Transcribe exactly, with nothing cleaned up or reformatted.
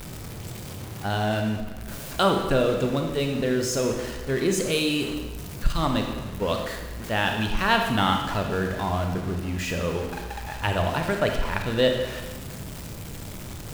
Um, oh, the the one thing there's so there is a comic book that we have not covered on the review show at all. I've read like half of it.